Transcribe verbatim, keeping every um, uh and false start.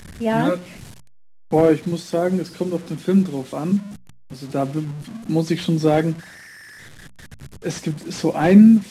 Ja. ja. Boah, ich muss sagen, es kommt auf den Film drauf an. Also da muss ich schon sagen, es gibt so einen